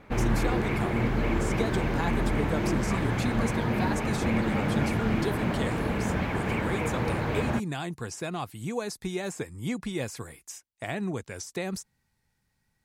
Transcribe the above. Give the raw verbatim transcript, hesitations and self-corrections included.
In Shelby Car, schedule package pickups and see your cheapest and fastest shipping options from different carriers. With rates up to eighty-nine percent off U S P S and U P S rates. And with the Stamps...